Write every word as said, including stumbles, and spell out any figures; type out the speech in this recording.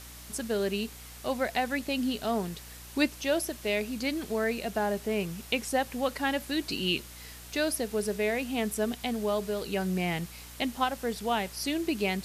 responsibility over everything he owned. With Joseph there, he didn't worry about a thing, except what kind of food to eat. Joseph was a very handsome and well-built young man, and Potiphar's wife soon began